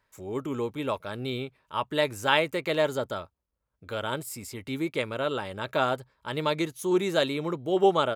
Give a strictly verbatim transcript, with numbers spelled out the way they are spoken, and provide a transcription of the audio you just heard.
फट उलोवपी लोकांनी आपल्याक जाय तें केल्यार जाता. घरांत C C T V camera लायनाकात आनी मागीर चोरी जाली म्हूण बोबो मारात.